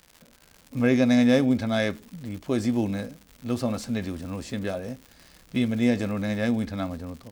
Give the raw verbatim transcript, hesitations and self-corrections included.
American နိုင်ငံရေးဝန်ထမ်းရဲ့ဒီဖွဲ့စည်းပုံနဲ့လှုပ်ဆောင်တဲ့စနစ်တွေကိုကျွန်တော်တို့ရှင်းပြတယ်ပြီးမနေ့ကကျွန်တော်နိုင်ငံရေးဝန်ထမ်းမှာကျွန်တော်